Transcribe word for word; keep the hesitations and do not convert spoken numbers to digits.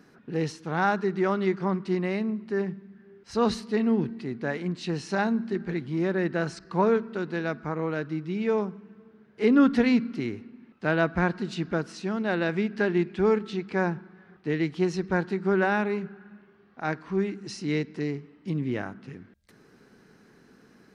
le strade di ogni continente, sostenuti da incessanti preghiere ed ascolto della parola di Dio e nutriti dalla partecipazione alla vita liturgica delle chiese particolari a cui siete inviate.